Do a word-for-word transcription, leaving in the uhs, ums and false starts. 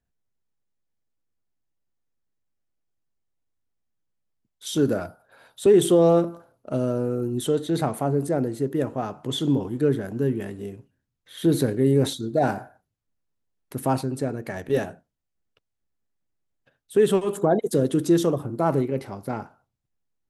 是的，所以说，呃，你说职场发生这样的一些变化，不是某一个人的原因，是整个一个时代的发生这样的改变。所以说，管理者就接受了很大的一个挑战。